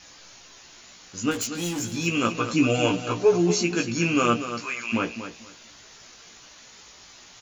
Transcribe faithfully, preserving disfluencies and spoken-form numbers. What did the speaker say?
Значки из гимна, покемон. Какого усика гимна, твою мать?